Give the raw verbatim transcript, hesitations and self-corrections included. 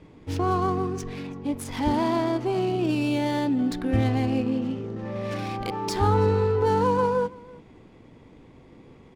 Falls, it's heavy and gray. It tumbles.